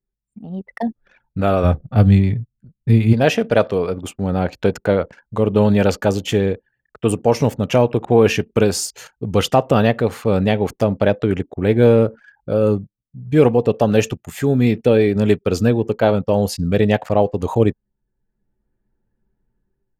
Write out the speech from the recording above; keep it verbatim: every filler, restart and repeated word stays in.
И така. Да, да, да. Ами и и нашият приятел, дето го споменавах, и той така горе-долу ни разказа, че като започнал в началото, какво беше през бащата на някакъв негов там приятел или колега, а, бил работил там нещо по филми и той, нали, през него така евентуално си намери някаква работа да ходи